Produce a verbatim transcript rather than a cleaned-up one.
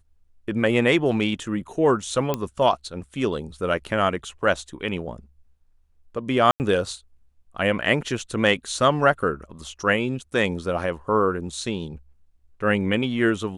It may enable me to record some of the thoughts and feelings that I cannot express to anyone. But beyond this, I am anxious to make some record of the strange things that I have heard and seen during many years of